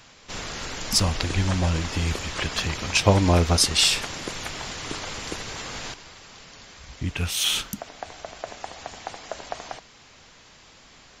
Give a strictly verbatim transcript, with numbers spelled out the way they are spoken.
So, dann gehen wir mal in die Bibliothek und schauen mal, was ich... wie das...